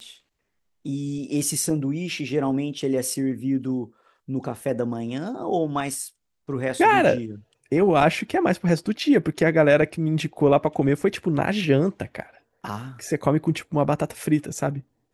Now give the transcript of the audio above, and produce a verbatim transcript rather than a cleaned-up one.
E esse sanduíche, geralmente, ele é servido no café da manhã ou mais pro resto Cara, do dia? eu acho que é mais pro resto do dia, porque a galera que me indicou lá pra comer foi, tipo, na janta, cara. Ah, Que você come com, tipo, uma batata frita, sabe?